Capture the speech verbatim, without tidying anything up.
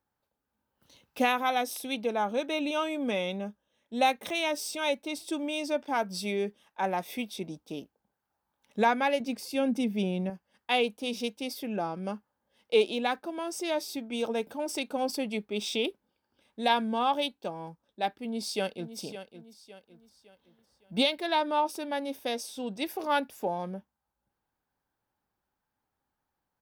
Car à la suite de la rébellion humaine, la création a été soumise par Dieu à la futilité. La malédiction divine a été jetée sur l'homme et il a commencé à subir les conséquences du péché, la mort étant la punition ultime. Bien que la mort se manifeste sous différentes formes,